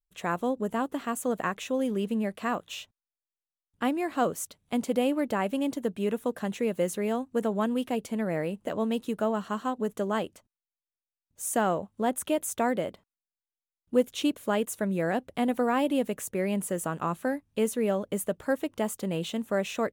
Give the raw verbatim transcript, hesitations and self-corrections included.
travel without the hassle of actually leaving your couch. I'm your host, and today we're diving into the beautiful country of Israel with a one-week itinerary that will make you go ahaha with delight. So, let's get started. With cheap flights from Europe and a variety of experiences on offer, Israel is the perfect destination for a short,